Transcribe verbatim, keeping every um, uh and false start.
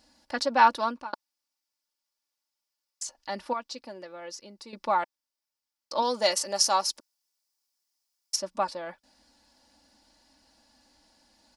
Cut about one pound and four chicken livers in two parts. All this in a saucepan of butter.